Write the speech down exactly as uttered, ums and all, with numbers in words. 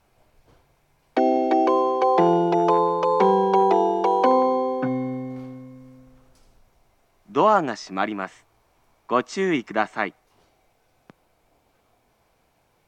ドアが閉まります。ご注意ください。